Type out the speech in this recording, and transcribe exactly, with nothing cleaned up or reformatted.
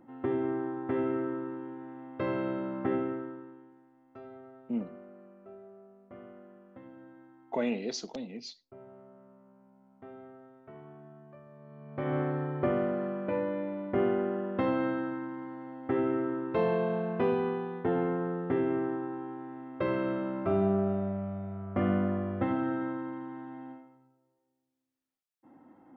Hum, conheço, conheço.